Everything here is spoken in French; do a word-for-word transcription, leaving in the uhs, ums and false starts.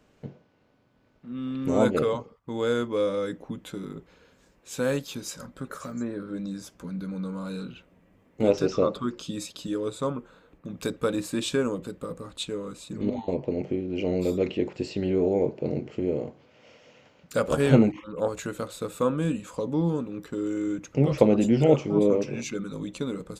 Hmm, Non, mais d'accord. Ouais, bah écoute, euh, c'est vrai que c'est un peu cramé euh, Venise pour une demande en mariage. Il y a ouais, c'est peut-être un ça. truc qui, qui y ressemble. Bon, peut-être pas les Seychelles, on va peut-être pas partir euh, si loin. Non, pas non plus. Des gens là-bas qui a coûté six mille euros, pas non plus. euh, On va Après, pas euh, non plus. oh, tu veux faire ça fin mai, il fera beau, hein, donc euh, tu peux Ouais, partir format aussi début juin, tu là-vacances, hein. vois. Tu dis, je l'amène un week-end, elle va pas